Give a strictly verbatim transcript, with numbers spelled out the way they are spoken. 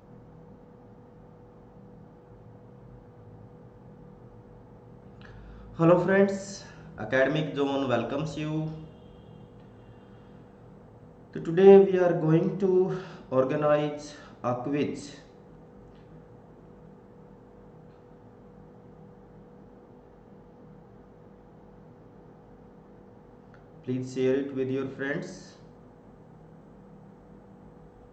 Hello friends, Academic Zone welcomes you. So today we are going to organize a quiz. Please share it with your friends.